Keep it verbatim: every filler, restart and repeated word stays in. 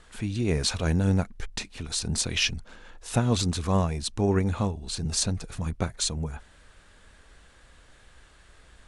For years had I known that particular sensation, thousands of eyes boring holes in the centre of my back somewhere.